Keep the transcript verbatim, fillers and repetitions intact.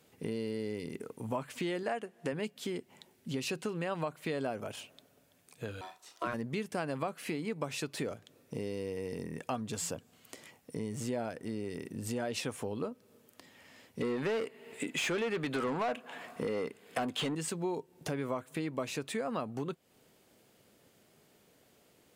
E, vakfiyeler demek ki yaşatılmayan vakfiyeler var. Evet. Yani bir tane vakfiyeyi başlatıyor e, amcası e, Ziya e, Ziya Eşrefoğlu e, ve şöyle de bir durum var. E, yani kendisi bu tabii vakfiyeyi başlatıyor ama bunu